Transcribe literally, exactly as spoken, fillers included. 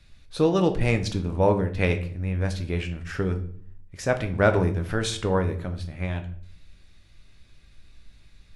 So little pains do the vulgar take in the investigation of truth, accepting readily the first story that comes to hand.